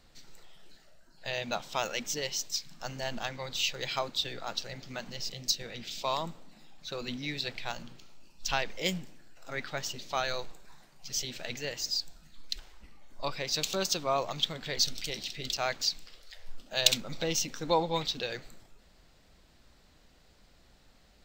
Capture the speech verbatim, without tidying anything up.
um, that file exists, and then I'm going to show you how to actually implement this into a form, so the user can type in a requested file to see if it exists. Okay, so first of all, I'm just going to create some P H P tags, um, and basically what we're going to do